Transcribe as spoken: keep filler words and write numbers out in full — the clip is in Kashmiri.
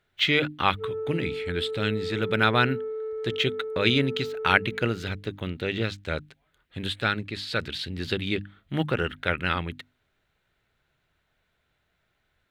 چھِ اکھ کُنُے ہندوستٲنی ضِلعہٕ بناوان تہٕ چھِکھ ٲییٖن کِس آرٹیکل زٕ ہتھ تہٕ کنُتأجی ہَس تحت ہندوستان کِس صدر سٕنٛدِ ذٔریعہٕ مُقرر کرنہٕ آمٕتۍ۔